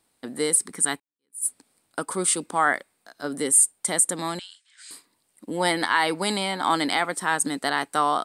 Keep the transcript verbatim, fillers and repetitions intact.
of this because I think it's a crucial part of this testimony. When I went in on an advertisement that I thought